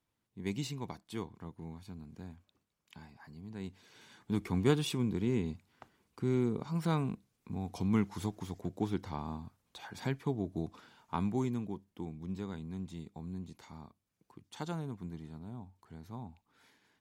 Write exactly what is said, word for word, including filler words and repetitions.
매기신 거 맞죠? 라고 하셨는데 아, 아닙니다. 이 경비 아저씨 분들이 그 항상 뭐 건물 구석구석 곳곳을 다 잘 살펴보고 안 보이는 곳도 문제가 있는지 없는지 다 그 찾아내는 분들이잖아요. 그래서